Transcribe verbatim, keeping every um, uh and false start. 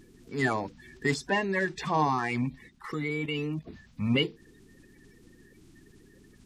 you know, they spend their time creating make